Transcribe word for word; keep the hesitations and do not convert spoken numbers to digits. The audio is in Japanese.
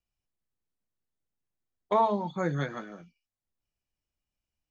ああ、はいはいはいはい。